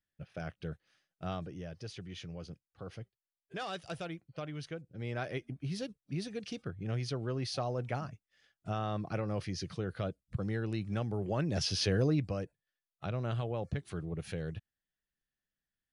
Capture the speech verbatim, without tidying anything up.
a factor. Um, but yeah, distribution wasn't perfect. No, I, I thought he thought he was good. I mean, I, he's a he's a good keeper. You know, he's a really solid guy. Um, I don't know if he's a clear-cut Premier League number one necessarily, but I don't know how well Pickford would have fared.